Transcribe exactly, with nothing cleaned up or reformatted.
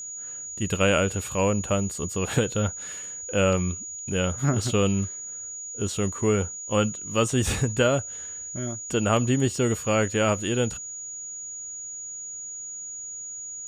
die drei alte Frauen tanzt und so weiter. Ähm, ja, ist schon, ist schon cool. Und was ich da, ja. dann haben die mich so gefragt, ja, habt ihr denn